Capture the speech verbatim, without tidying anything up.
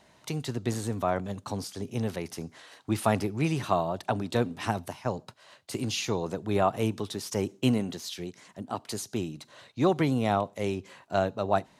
To the business environment, constantly innovating, we find it really hard, and we don't have the help to ensure that we are able to stay in industry and up to speed. You're bringing out a, uh, a white